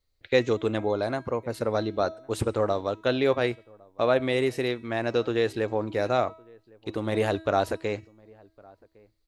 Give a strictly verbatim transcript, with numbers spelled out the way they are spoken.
के जो तूने बोला है ना प्रोफेसर वाली बात, उस पर थोड़ा वर्क कर लियो भाई। और भाई मेरी सिर्फ, मैंने तो तुझे इसलिए फ़ोन किया था कि तू मेरी हेल्प करा सके।